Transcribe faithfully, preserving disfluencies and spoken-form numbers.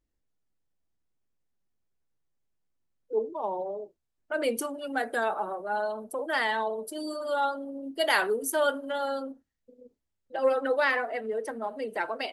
Đúng rồi, nó miền Trung nhưng mà chờ ở ờ, chỗ nào chứ, ờ, cái đảo Lý Sơn, ờ, đâu đâu đâu qua đâu, em nhớ trong nhóm mình chả có mẹ